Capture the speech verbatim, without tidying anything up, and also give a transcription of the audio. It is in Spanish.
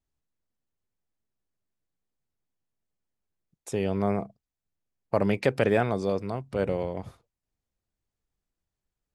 Sí, uno, por mí que perdieran los dos, ¿no? Pero